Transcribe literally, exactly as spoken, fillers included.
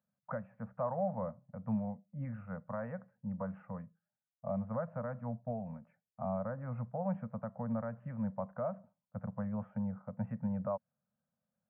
В качестве второго, я думаю, их же проект небольшой называется «Радио Полночь». А «Радио же Полночь» — это такой нарративный подкаст, который появился у них относительно недавно.